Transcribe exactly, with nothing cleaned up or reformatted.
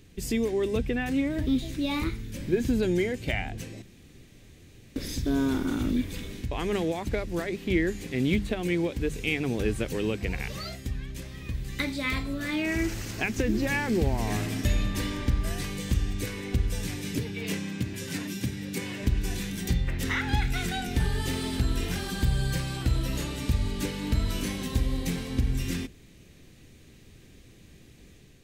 You see what we're looking at here? Yeah. This is a meerkat. Awesome. So I'm gonna walk up right here and you tell me what this animal is that we're looking at. A jaguar. That's a jaguar.